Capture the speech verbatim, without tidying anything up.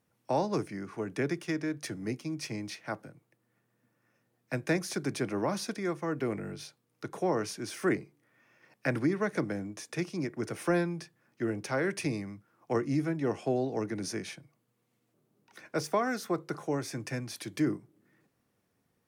all of you who are dedicated to making change happen. And thanks to the generosity of our donors, the course is free, and we recommend taking it with a friend, your entire team, or even your whole organization. As far as what the course intends to do,